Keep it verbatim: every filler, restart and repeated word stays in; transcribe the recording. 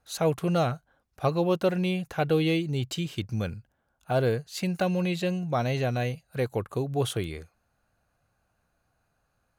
सावथुना भागवतरनि थाद'यै नैथि हिटमोन आरो चिन्तामणिजों बानायजानाय रेकर्दखौ बस'यो।